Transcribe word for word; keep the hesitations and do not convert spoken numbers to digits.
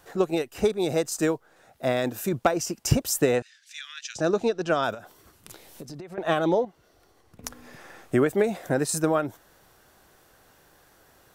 looking at keeping your head still and a few basic tips there for your iron shots. Now looking at the driver, it's a different animal. You with me? Now this is the one